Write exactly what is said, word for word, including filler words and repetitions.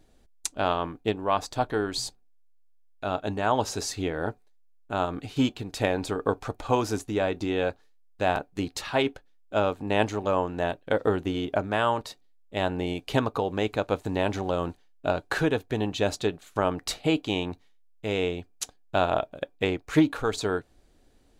um, in Ross Tucker's uh, analysis here, um, he contends or, or proposes the idea that the type of nandrolone that, or, or the amount and the chemical makeup of the nandrolone uh, could have been ingested from taking a uh, a precursor